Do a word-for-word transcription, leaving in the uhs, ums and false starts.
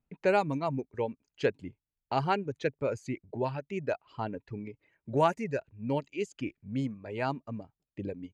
ꯇꯔꯥꯃꯉꯥꯃꯨꯛ ꯔꯣꯝ ꯆꯠꯂꯤ꯫ ꯑꯍꯥꯟꯕ ꯆꯠꯄ ꯑꯁꯤ ꯒꯨꯋꯥꯍꯥꯇꯤꯗ ꯍꯥꯟꯅ ꯊꯨꯡꯉꯤ꯫ ꯒꯨꯋꯥꯍꯥꯇꯤꯗ ꯅꯣꯔꯊ ꯏꯁꯀꯤ ꯃꯤ ꯃꯌꯥꯝ ꯑꯃ ꯇꯤꯜꯂꯝꯃꯤ꯫